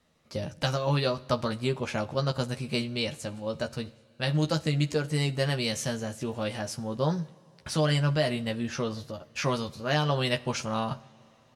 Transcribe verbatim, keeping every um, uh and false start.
Ugye? Tehát ahogy ott abban a gyilkosságok vannak, az nekik egy mérce volt. Tehát, hogy megmutatni, hogy mi történik, de nem ilyen szenzációhajház módon. Szóval én a Barry nevű sorozatot, sorozatot ajánlom, aminek most van a